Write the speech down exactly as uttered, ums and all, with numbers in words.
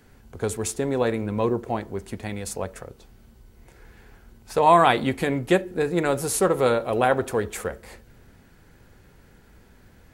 because we're stimulating the motor point with cutaneous electrodes. So, all right, you can get, you know, this is sort of a, a laboratory trick.